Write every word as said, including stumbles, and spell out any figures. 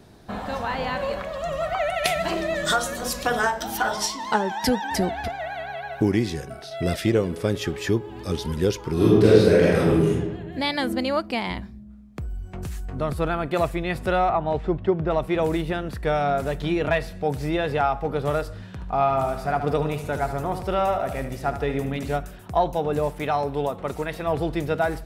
Has d'esperar que faci. El Tup-Tup. Orígens, la fira on fan xup-xup els millors productes de Catalunya. Nenes, veniu a què? Doncs tornem aquí a la finestra amb el xup-xup de la fira Orígens, que d'aquí res, pocs dies, ja poques hores, serà protagonista a casa nostra, aquest dissabte i diumenge, al pavelló Firal d'Olot. Per conèixer els últims detalls